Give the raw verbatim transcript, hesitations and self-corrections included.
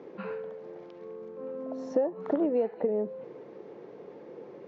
с креветками.